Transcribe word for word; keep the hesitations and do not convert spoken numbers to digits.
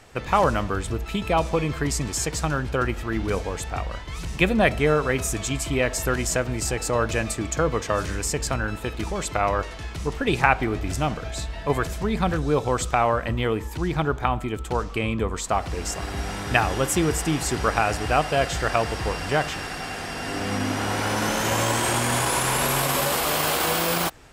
The power numbers, with peak output increasing to six hundred thirty-three wheel horsepower. Given that Garrett rates the G T X thirty seventy-six R Gen two turbocharger to six hundred fifty horsepower, we're pretty happy with these numbers. Over three hundred wheel horsepower and nearly three hundred pound-feet of torque gained over stock baseline. Now, let's see what Steve's Supra has without the extra help of port injection.